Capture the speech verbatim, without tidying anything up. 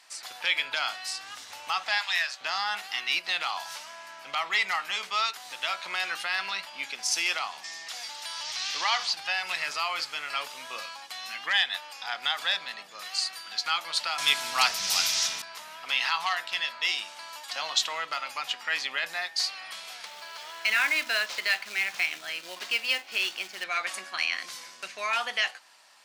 to picking ducks. My family has done and eaten it all. And by reading our new book, The Duck Commander Family, you can see it all. The Robertson family has always been an open book. Now granted, I have not read many books, but it's not going to stop me from writing one. I mean, how hard can it be? Telling a story about a bunch of crazy rednecks? In our new book, The Duck Commander Family, we'll give you a peek into the Robertson clan before all the duck